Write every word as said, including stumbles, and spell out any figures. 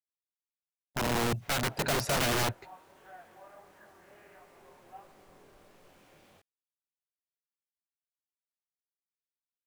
قعدت كام سنة هناك؟